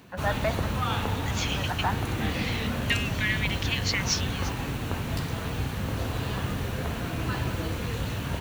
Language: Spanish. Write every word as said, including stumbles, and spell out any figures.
¿Hacer peso? Sí. ¿Bastante? No, pero mire que, o sea, sí, es